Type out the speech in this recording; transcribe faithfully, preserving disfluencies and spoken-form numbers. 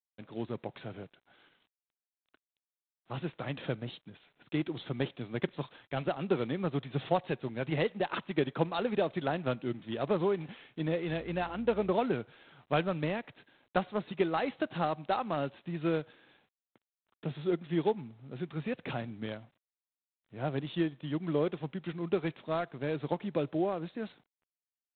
ein großer Boxer wird. Was ist dein Vermächtnis? Es geht ums Vermächtnis. Und da gibt es noch ganz andere, ne? Immer so diese Fortsetzungen. Ja? Die Helden der achtziger, die kommen alle wieder auf die Leinwand irgendwie, aber so in, in, einer, in, einer, in einer anderen Rolle. Weil man merkt, das, was sie geleistet haben damals, diese, das ist irgendwie rum. Das interessiert keinen mehr. Ja, wenn ich hier die jungen Leute vom biblischen Unterricht frage, wer ist Rocky Balboa, wisst ihr es?